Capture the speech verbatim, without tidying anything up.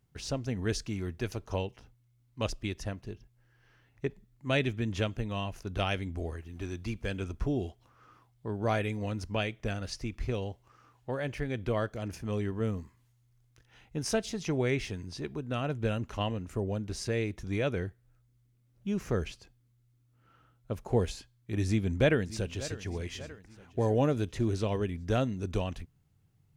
or something risky or difficult must be attempted. It might have been jumping off the diving board into the deep end of the pool, or riding one's bike down a steep hill, or entering a dark, unfamiliar room. In such situations, it would not have been uncommon for one to say to the other, "You first." Of course, it is even better in such a situation, where one of the two has already done the daunting